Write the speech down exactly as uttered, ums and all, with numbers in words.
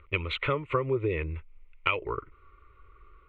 It must come from within, outward.